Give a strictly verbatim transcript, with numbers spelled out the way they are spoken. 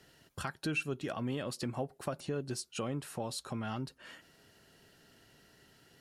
Praktisch wird die Armee aus dem Hauptquartier des Joint Force Command